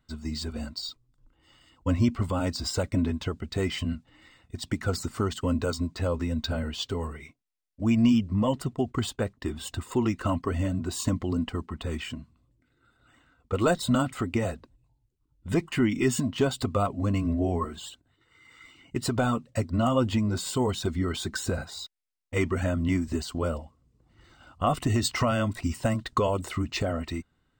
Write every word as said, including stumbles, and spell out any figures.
of these events. When he provides a second interpretation, it's because the first one doesn't tell the entire story. We need multiple perspectives to fully comprehend the simple interpretation. But let's not forget, victory isn't just about winning wars. It's about acknowledging the source of your success. Abraham knew this well. After his triumph, he thanked God through charity.